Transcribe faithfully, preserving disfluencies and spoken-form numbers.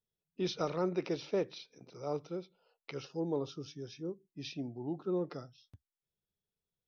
És arran d'aquests fets, entre d'altres, que es forma l'associació i s'involucra en el cas.